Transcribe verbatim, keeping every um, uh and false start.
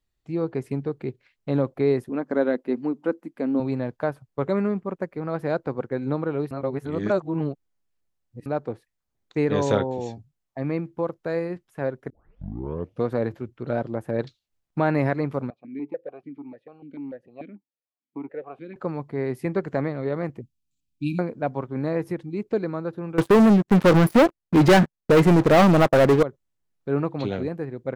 que siento que en lo que es una carrera que es muy práctica no viene al caso. Porque a mí no me importa que es una base de datos, porque el nombre lo dice, una base de datos, Es- algunos datos, exacto, sí. pero a mí me importa es saber que todo, saber estructurarla, saber manejar la información dicha, pero esa información nunca me la enseñaron, porque los profesores como que siento que también, obviamente, tienen la oportunidad de decir, listo, le mando a hacer un resumen de esta información y ya, ya hice mi trabajo, me van a pagar igual. Pero uno como Claro. estudiante, si lo